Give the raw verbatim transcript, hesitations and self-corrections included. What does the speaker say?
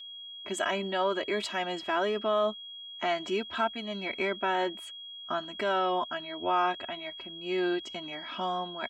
because I know that your time is valuable, and you popping in your earbuds on the go, on your walk, on your commute, in your home,